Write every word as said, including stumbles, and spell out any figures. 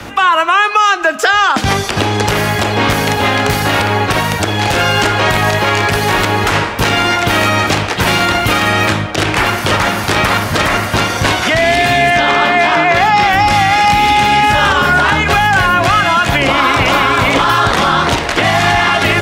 Bottom, I'm on the top.